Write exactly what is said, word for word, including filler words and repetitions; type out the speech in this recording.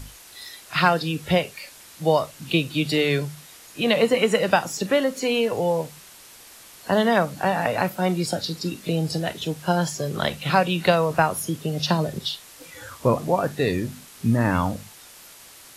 How do you pick what gig you do? You know, is it is it about stability, or I don't know. I, I find you such a deeply intellectual person. Like, how do you go about seeking a challenge? Well, what I do now